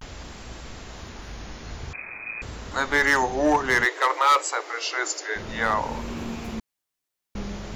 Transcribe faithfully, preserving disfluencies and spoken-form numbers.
Набери в гугле «Реинкарнация. Пришествие дьявола».